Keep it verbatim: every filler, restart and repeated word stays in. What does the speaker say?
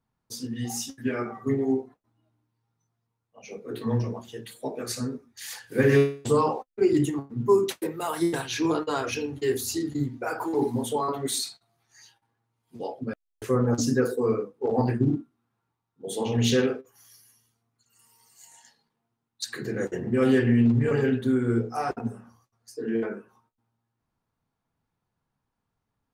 Sylvie, Sylvia, Bruno. Alors, je vois pas tout le monde, j'ai remarqué trois personnes. Valérie, bonsoir. Il y a du monde. Bokeh, Maria, Johanna, Geneviève, Sylvie, Paco, bonsoir à tous. Bon, ben, une fois, merci d'être au rendez-vous. Bonsoir Jean-Michel. Est-ce que tu es là? Muriel un, Muriel deux, Anne. Salut Anne.